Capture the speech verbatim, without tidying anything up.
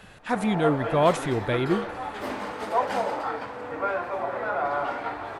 Have you no regard for your baby?